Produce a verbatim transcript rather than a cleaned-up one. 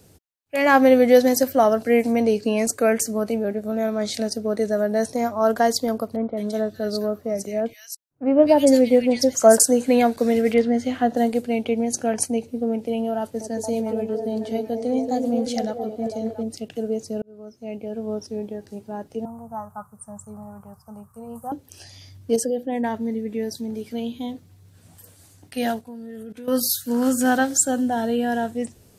Friend आप मेरे videos में से फ्लावर प्रिंट में देख रही हैं। स्कर्ट्स बहुत ही ब्यूटीफुल हैं और माशाल्लाह से बहुत ही ज़बरदस्त हैं। और गाइस मैं आपको अपने चैनल का कर दूँगा फिर एड्रेस। वीवर्स आप मेरे वीडियोस में से स्कर्ट्स देख रही हैं। आपको मेरे वीडियोस में से हर तरह के प्रिंटेड में स्कर्ट्स देखने को मिलती रहेंगे और आप इस तरह से मेरे वीडियोस को एंजॉय करते रहें ताकि मैं इंशाल्लाह आपको अपने चैनल पर सेट कर बेस और बहुत से आइडिया और बहुत सी वीडियोस लेकर आती रहूँगा। आप इस तरह से मेरे वीडियोस को देखते रहिएगा। जैसे कि फ्रेंड आप मेरी वीडियोस में देख रहे हैं कि आपको मेरी वीडियोस बहुत ज़्यादा पसंद आ रही है और आप इस